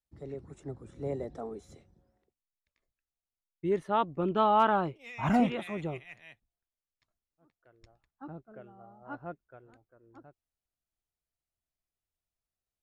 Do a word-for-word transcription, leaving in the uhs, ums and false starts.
चलिए कुछ न कुछ ले लेता हूँ इससे। पीर साहब बंदा आ रहा है, सीरियस हो जाओ। हक अल्लाह, हक अल्लाह, हक अल्लाह, हक